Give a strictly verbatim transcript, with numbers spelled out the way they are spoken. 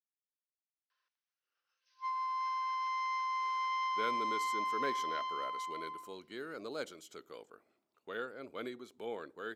Then the misinformation apparatus went into full gear and the legends took over. Where and when he was born, where